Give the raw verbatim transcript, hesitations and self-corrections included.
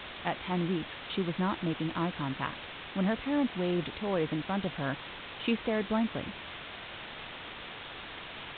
At ten weeks, she was not making eye contact. When her parents waved toys in front of her, she stared blankly.